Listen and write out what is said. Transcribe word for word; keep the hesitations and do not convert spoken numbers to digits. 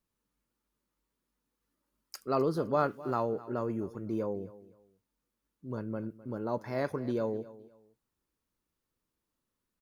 เรารู้สึกว่าเราเราอยู่คนเดียว เหมือนเหมือนเหมือนเราแพ้คนเดียว